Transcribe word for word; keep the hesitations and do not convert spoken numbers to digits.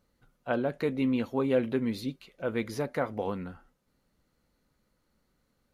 à l'Académie royale de musique avec Zakhar Bron.